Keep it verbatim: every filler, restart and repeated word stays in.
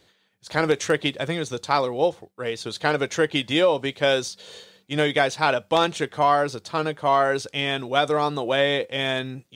it's kind of a tricky, I think it was the Tyler Wolff race. It was kind of a tricky deal because, you know, you guys had a bunch of cars, a ton of cars, and weather on the way, and